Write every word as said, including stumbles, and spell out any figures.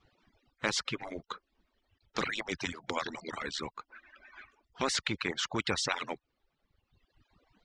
eszkimók, primitív barlangrajzok, haszkik és kutyaszánok,